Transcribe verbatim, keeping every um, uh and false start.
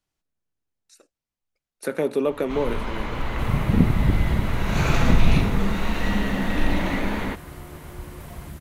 سكن الطلاب كان مقرف هناك.